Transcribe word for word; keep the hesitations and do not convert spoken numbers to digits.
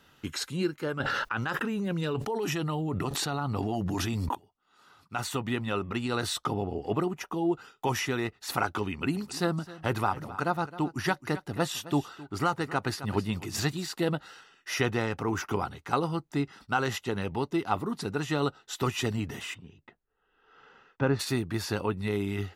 i kskírkem a na klíně měl položenou docela novou buřinku. Na sobě měl brýle s kovovou obroučkou, košili s frakovým límcem, hedvábnou kravatu, žaket, vestu, zlaté kapesní hodinky s řetízkem, šedé proužkované kalhoty, naleštěné boty a v ruce držel stočený deštník. Percy by se od něj